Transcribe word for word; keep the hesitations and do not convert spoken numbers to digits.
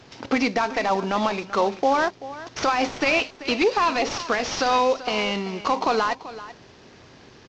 pretty dark that I would normally go for. So I say if you have espresso and cocoa latte,